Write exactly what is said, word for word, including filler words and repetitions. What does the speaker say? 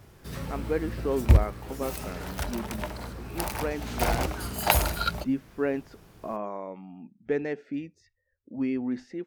I'm very sure you are covered with different grants, different um, benefits we receive